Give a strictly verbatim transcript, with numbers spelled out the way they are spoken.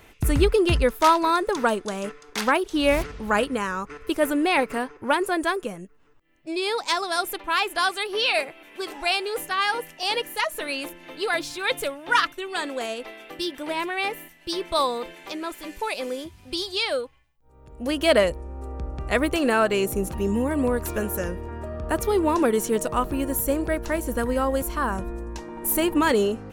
So you can get your fall on the right way, right here, right now, because America runs on Dunkin'. New LOL Surprise Dolls are here! With brand new styles and accessories, you are sure to rock the runway. Be glamorous, be bold, and most importantly, be you. We get it. Everything nowadays seems to be more and more expensive. That's why Walmart is here to offer you the same great prices that we always have. Save money